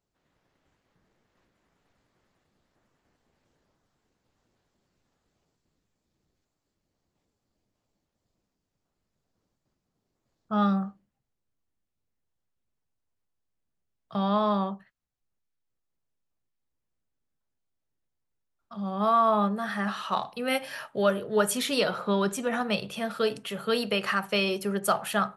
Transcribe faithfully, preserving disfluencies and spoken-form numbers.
嗯，哦哦，那还好，因为我我其实也喝，我基本上每一天喝只喝一杯咖啡，就是早上。